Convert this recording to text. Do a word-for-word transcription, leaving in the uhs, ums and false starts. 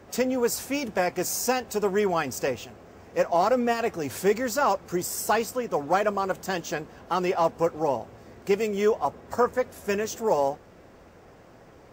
Continuous feedback is sent to the rewind station. It automatically figures out precisely the right amount of tension on the output roll, giving you a perfect finished roll